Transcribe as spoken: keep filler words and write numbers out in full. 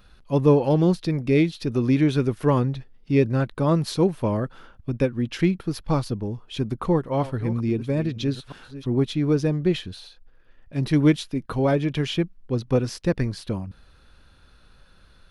Although almost engaged to the leaders of the Fronde, he had not gone so far but that retreat was possible should the court offer him the advantages for which he was ambitious, and to which the coadjutorship was but a stepping stone.